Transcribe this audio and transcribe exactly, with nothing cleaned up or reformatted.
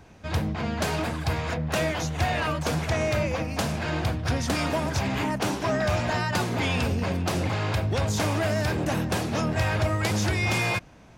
There's hell to pay, 'cause we once had the world at our feet. We'll surrender, we'll never retreat.